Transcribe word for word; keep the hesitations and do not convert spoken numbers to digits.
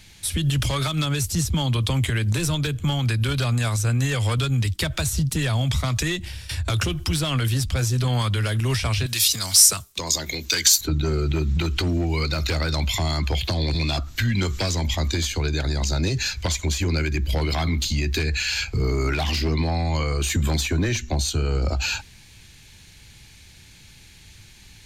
Suite du programme d'investissement, d'autant que le désendettement des deux dernières années redonne des capacités à emprunter. Claude Pouzin, le vice-président de l'Agglo chargé des finances. Dans un contexte de, de, de taux d'intérêt d'emprunt important, on a pu ne pas emprunter sur les dernières années parce qu'aussi on avait des programmes qui étaient euh, largement euh, subventionnés. Je pense euh,